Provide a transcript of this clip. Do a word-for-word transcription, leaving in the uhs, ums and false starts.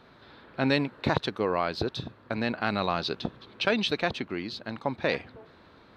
and then categorize it, and then analyze it. Change the categories and compare.